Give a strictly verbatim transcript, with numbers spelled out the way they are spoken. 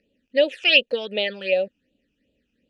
No fake, old man Leo.